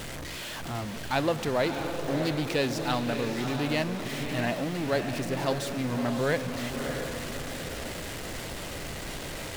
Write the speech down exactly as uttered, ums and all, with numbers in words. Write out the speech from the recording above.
Um, I love to write only because I'll never read it again, and I only write because it helps me remember it.